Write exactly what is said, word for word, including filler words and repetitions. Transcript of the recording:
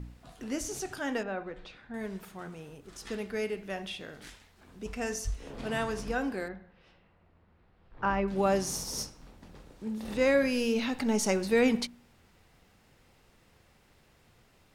This is a kind of a return for me. It's been a great adventure because when I was younger, I was very, how can I say, I was very